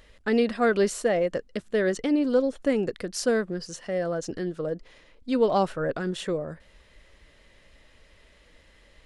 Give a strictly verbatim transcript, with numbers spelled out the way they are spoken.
I need hardly say that if there is any little thing that could serve Missus Hale as an invalid, you will offer it, I'm sure.